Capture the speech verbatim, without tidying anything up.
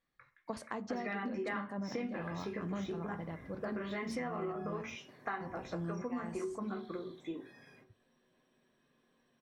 kos aja gitu, cuma kamar aja, oh, aman kalau ada dapur kan. La presència de valor dos tant pel sector formatiu com el productiu.